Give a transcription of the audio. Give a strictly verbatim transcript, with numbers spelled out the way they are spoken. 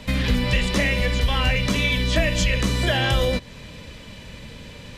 This king is my detention cell.